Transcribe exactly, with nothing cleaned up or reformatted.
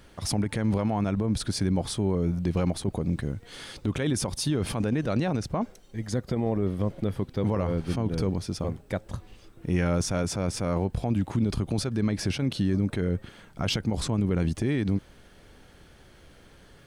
ressemblait quand même vraiment à un album parce que c'est des morceaux, euh, des vrais morceaux quoi. Donc, euh, donc là il est sorti euh, fin d'année dernière, n'est-ce pas ? Exactement, le vingt-neuf octobre. Voilà, euh, fin octobre, c'est ça. vingt-quatre. Et euh, ça, ça, ça reprend du coup notre concept des Mic Sessions qui est donc euh, à chaque morceau un nouvel invité. Et donc